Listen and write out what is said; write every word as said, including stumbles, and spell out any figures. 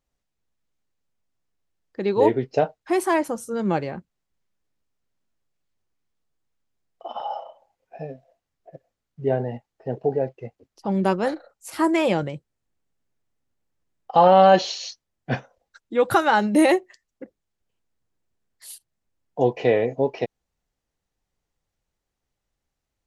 네 그리고 글자? 회사에서 쓰는 말이야. 아, 해- 미안해. 그냥 포기할게. 정답은 사내연애. 아, 씨. 욕하면 안 돼? 오케이, 오케이.